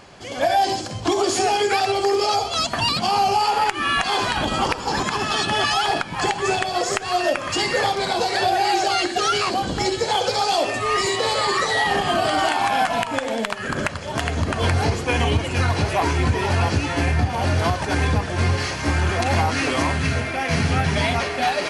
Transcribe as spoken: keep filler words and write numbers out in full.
Evet, kokusuna bir darbe vurdu. Ağlam. Çok güzel babası aldı. Çektir abla gaza gelen Reyza. İttir, ittir artık onu. İttir, ittir.